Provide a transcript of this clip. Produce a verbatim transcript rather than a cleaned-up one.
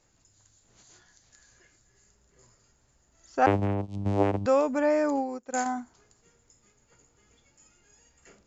Доброе утро.